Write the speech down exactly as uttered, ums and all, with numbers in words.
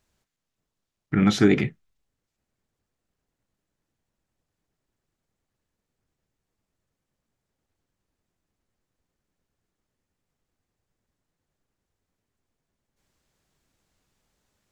pero no sé de qué.